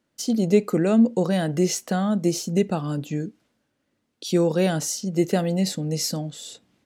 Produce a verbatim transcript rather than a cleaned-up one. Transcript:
Si l'idée que l'homme aurait un destin décidé par un dieu, qui aurait ainsi déterminé son essence,